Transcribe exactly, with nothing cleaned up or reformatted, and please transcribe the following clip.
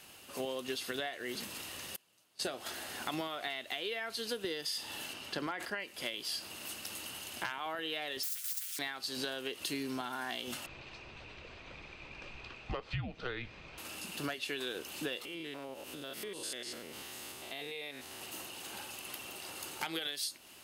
oil just for that reason. So I'm going to add eight ounces of this to my crankcase. I already added six ounces of it to my my fuel tank to make sure that the, the fuel system, and then I'm going to